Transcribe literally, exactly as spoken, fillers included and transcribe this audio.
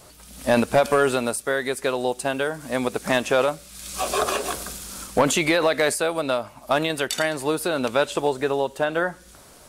And the peppers and the asparagus get a little tender in with the pancetta. Once you get, like I said, when the onions are translucent and the vegetables get a little tender,